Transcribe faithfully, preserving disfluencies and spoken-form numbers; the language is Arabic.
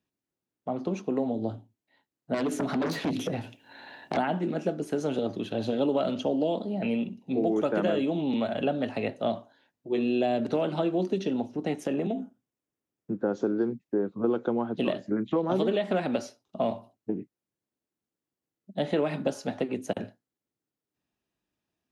ما عملتهمش كلّهم والله، أنا لسه ما حمّلتش الماتلاب، أنا عندي الماتلاب بس لسه ما شغّلتوش، هاشغّله بقى إن شاء الله يعني من بُكرة كده وتعمل يوم لَم الحاجات آه، وال بتوع الhigh voltage المفروض هيتسلّموا أنت سلّمت فاضل لك كام واحد بقى، لأ، سلّمتهم أنا فاضل عادي؟ لي آخر واحد بس، آه. آخر واحد بس محتاج يتسلّم.